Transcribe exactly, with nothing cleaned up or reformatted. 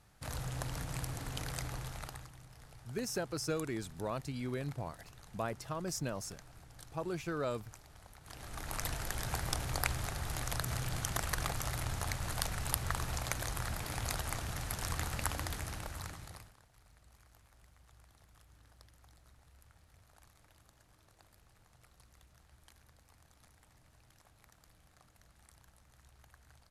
This episode is brought to you in part by Thomas Nelson, publisher of